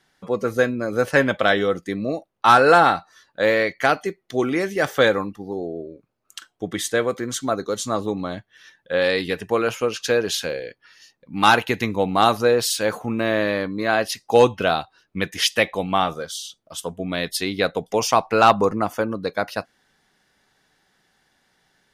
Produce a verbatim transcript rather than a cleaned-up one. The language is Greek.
οπότε δεν, δεν θα είναι priority μου. Αλλά ε, κάτι πολύ ενδιαφέρον που, που πιστεύω ότι είναι σημαντικό έτσι να δούμε, ε, γιατί πολλές φορές ξέρεις, ε, marketing ομάδες έχουν ε, μια έτσι κόντρα με τις tech ομάδες, ας το πούμε έτσι, για το πόσο απλά μπορεί να φαίνονται κάποια